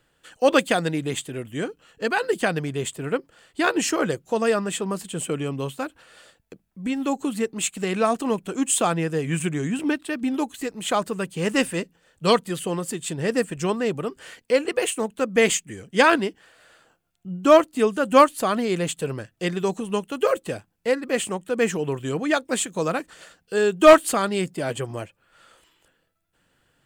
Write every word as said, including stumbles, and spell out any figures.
O da kendini iyileştirir diyor. E ben de kendimi iyileştiririm. Yani şöyle, kolay anlaşılması için söylüyorum dostlar. bin dokuz yüz yetmiş ikide elli altı nokta üç saniyede yüzülüyor yüz metre. bin dokuz yüz yetmiş altıdaki hedefi, dört yıl sonrası için hedefi John Labor'ın elli beş nokta beş diyor. Yani dört yılda dört saniye iyileştirme. elli dokuz nokta dört ya. elli beş nokta beş olur diyor. Bu yaklaşık olarak e, dört saniye ihtiyacım var.